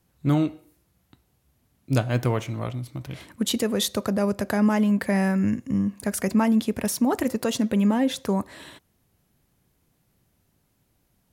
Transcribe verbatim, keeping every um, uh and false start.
Ну, да, это очень важно смотреть. Учитывая, что когда вот такая маленькая, как сказать, маленькие просмотры, ты точно понимаешь, что